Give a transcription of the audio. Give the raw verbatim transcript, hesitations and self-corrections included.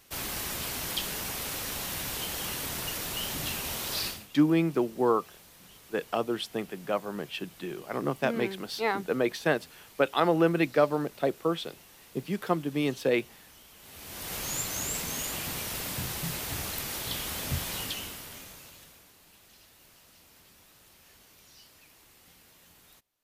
doing the work that others think the government should do. I don't know if that mm, makes mis- yeah. that makes sense, but I'm a limited government type person. If you come to me and say,